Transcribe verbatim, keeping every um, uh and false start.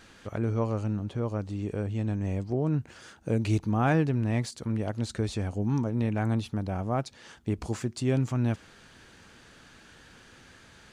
Für alle Hörerinnen und Hörer, die äh, hier in der Nähe wohnen, äh, geht mal demnächst um die Agneskirche herum, weil ihr lange nicht mehr da wart. Wir profitieren von der